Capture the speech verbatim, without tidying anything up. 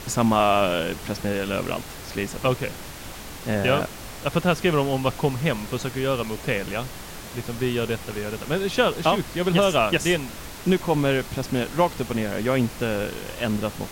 samma pressmeddelande överallt. Okej. Okay. Eh, ja. För att här skriver de om vad Kom Hem försöker göra mot Telia. Liksom vi gör detta, vi gör detta. Men kör, shoot, ja. jag vill yes, höra. Yes. Det är en... Nu kommer pressmeddelandet rakt upp och ner. Jag har inte ändrat något.